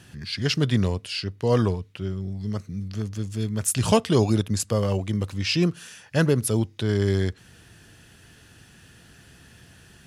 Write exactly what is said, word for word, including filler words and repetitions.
שיש מדינות שפועלות ומצליחות להוריד את מספר ההרוגים בכבישים, הן באמצעות